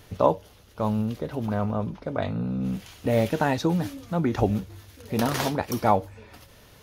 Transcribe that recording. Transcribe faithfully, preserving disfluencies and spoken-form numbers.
tốt. Còn cái thùng nào mà các bạn đè cái tay xuống nè, nó bị thụng thì nó không đạt yêu cầu.